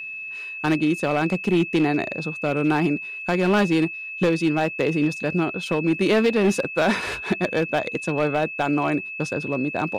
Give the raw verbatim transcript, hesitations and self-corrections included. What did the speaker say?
ainakin itse olen aika kriittinen, suhtaudun näihin kaikenlaisiin löysiin väitteisiin, just että no show me the evidence, että, että et sä voi väittää noin, jos ei sulla ole mitään